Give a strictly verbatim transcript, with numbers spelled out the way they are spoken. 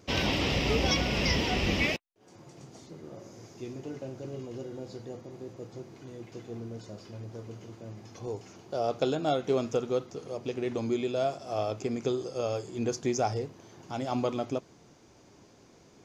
Chemical टँकरवर नजर येण्यासाठी आपण काही पथक नियुक्त केलेलं शासनाने, त्याबद्दल काय? हो, कल्याण आर टी ओ अंतर्गत आपल्याकडे डोंबिवलीला केमिकल इंडस्ट्रीज आहेत आणि अंबरनाथला